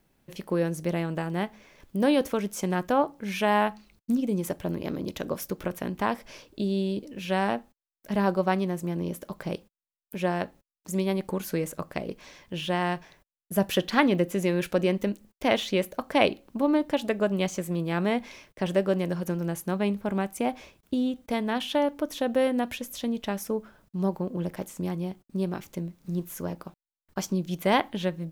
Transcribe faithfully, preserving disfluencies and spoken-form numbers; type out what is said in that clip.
weryfikując, zbierają dane. No i otworzyć się na to, że nigdy nie zaplanujemy niczego w stu procentach i że reagowanie na zmiany jest ok, że zmienianie kursu jest ok, że zaprzeczanie decyzjom już podjętym też jest ok, bo my każdego dnia się zmieniamy, każdego dnia dochodzą do nas nowe informacje i te nasze potrzeby na przestrzeni czasu mogą ulegać zmianie. Nie ma w tym nic złego. Właśnie widzę, że